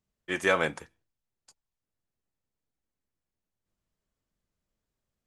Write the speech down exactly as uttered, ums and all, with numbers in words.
definitivamente.